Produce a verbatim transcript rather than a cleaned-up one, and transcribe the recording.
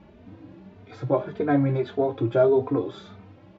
it's about fifty nine minutes' walk to Jago Close.